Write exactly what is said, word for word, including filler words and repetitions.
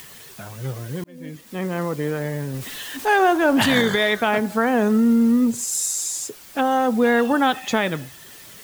I will do that. Welcome to Very Fine Friends, uh, where we're not trying to